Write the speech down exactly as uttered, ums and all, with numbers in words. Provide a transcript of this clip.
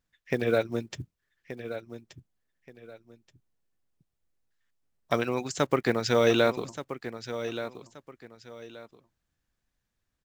generalmente, generalmente, generalmente. A mí no me gusta porque no sé bailarlo. Me gusta porque no sé bailarlo. Me gusta porque no sé bailarlo.